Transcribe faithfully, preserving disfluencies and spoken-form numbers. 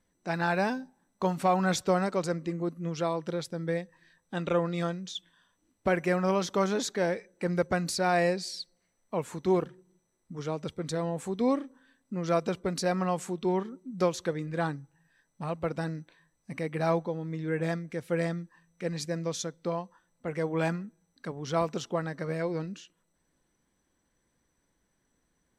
Tant ara com fa una estona que els hem tingut nosaltres també en reunions, perquè una de les coses que, que hem de pensar és el futur. Vosaltres penseu en el futur, nosaltres pensem en el futur dels que vindran. Val? Per tant, aquest grau, com el millorarem, què farem, què necessitem del sector, perquè volem que vosaltres, quan acabeu, doncs,